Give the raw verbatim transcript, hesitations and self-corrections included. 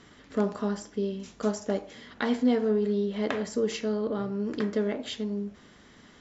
from cosplay cause like I've never really had a social um interaction